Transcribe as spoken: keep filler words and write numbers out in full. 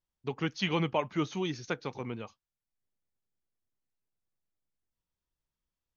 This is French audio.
Donc le tigre ne parle plus aux souris, c'est ça que tu es en train de me dire.